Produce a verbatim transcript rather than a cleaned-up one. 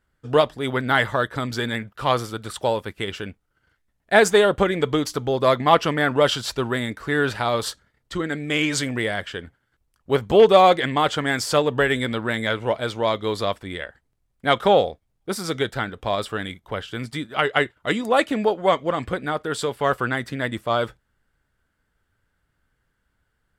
abruptly when Neidhart comes in and causes a disqualification. As they are putting the boots to Bulldog, Macho Man rushes to the ring and clears house to an amazing reaction, with Bulldog and Macho Man celebrating in the ring as Raw, as Raw goes off the air. Now, Cole, this is a good time to pause for any questions. Do you, are, are, are you liking what, what what I'm putting out there so far for nineteen ninety-five?